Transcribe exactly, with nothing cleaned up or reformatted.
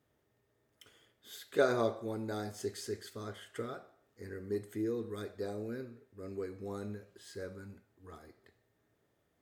Skyhawk one nine six six Foxtrot, enter midfield, right downwind, runway one seven right.